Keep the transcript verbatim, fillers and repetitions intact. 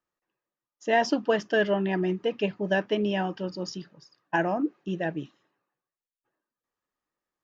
Se ha supuesto erróneamente que Judá tenía otros dos hijos, Aarón y David.